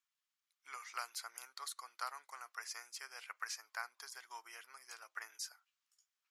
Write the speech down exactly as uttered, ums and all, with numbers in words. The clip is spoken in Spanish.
Los lanzamientos contaron con la presencia de representantes del gobierno y de la prensa.